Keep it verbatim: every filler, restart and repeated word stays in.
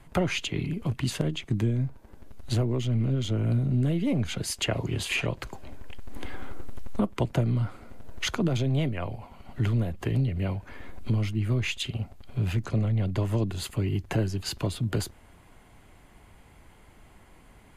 prościej opisać, gdy założymy, że największe z ciał jest w środku. A potem szkoda, że nie miał lunety, nie miał możliwości wykonania dowodu swojej tezy w sposób bez